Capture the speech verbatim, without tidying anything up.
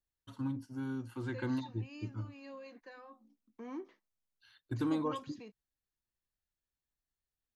gosto muito de, de fazer Tens caminhadas. ouvido e eu então. Hum? Eu também Desculpe, não gosto, percebi.